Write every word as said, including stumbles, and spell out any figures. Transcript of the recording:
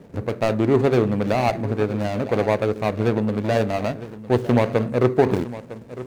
ബന്ധപ്പെട്ട ദുരൂഹതയൊന്നുമില്ല, ആത്മഹത്യ തന്നെയാണ്, കൊലപാതക സാധ്യതകളൊന്നുമില്ല എന്നാണ് പോസ്റ്റ്മോർട്ടം റിപ്പോർട്ടിൽ